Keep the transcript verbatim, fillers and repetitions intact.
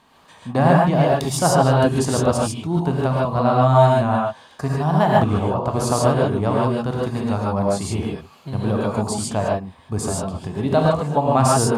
Dan dia ada kisah lanjut selepas itu tentang pengalaman uh, kenalan beliau atau saudara beliau yang terkena gangguan sihir yang beliau akan kongsikan bersama kita. Jadi tanpa terbuang masa,